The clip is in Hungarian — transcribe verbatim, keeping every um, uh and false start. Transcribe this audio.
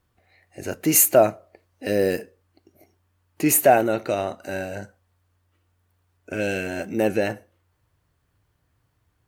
ez a tiszta, ö, tisztának a ö, ö, neve,